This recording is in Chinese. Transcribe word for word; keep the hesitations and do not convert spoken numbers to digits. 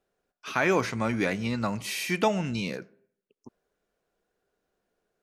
还有什么原因能驱动你